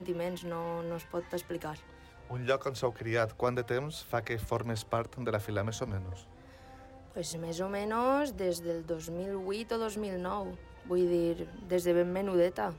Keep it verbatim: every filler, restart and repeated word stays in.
sentiments no, no es pot explicar. Un lloc on s'heu criat, quant de temps fa que formes part de la fila, més o menys? Pues més o menys des del dos mil vuit o dos mil nou, vull dir, des de ben menudeta.